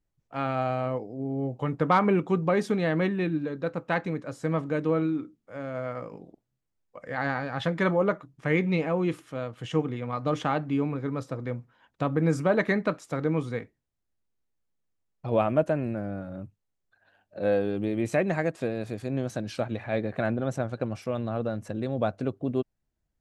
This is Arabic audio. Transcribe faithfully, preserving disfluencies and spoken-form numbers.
آه وكنت بعمل كود بايثون يعمل لي الداتا بتاعتي متقسمه في جدول. آه يعني عشان كده بقول لك فايدني قوي في في شغلي، ما اقدرش اعدي يوم من غير ما استخدمه. طب بالنسبه لك انت بتستخدمه ازاي؟ هو عامة آه، آه، بي- بيساعدني حاجات في في, في انه مثلا يشرح لي حاجة. كان عندنا مثلا فاكر مشروع النهارده هنسلمه، بعت له الكود